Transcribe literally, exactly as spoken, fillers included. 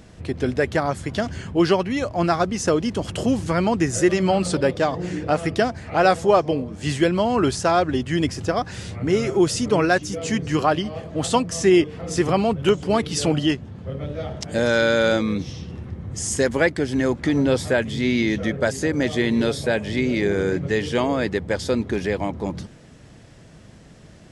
qui était le Dakar africain. Aujourd'hui, en Arabie Saoudite, on retrouve vraiment des éléments de ce Dakar africain, à la fois, bon, visuellement, le sable, les dunes, et cetera, mais aussi dans l'attitude du rallye. On sent que c'est, c'est vraiment deux points qui sont liés. Euh, c'est vrai que je n'ai aucune nostalgie du passé, mais j'ai une nostalgie euh, des gens et des personnes que j'ai rencontrées.